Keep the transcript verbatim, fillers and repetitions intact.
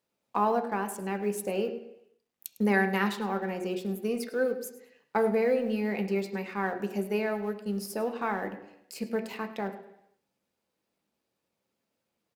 all across in every state. There are national organizations. These groups are very near and dear to my heart because they are working so hard to protect our